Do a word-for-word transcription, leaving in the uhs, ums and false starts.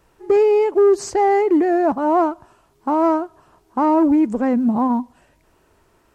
Des rousselles, ah, ah, ah oui vraiment.